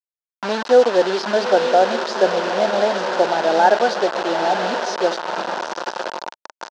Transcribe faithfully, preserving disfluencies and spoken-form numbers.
Menja organismes bentònics de moviment lent, com ara larves de crionòmids i òsteres.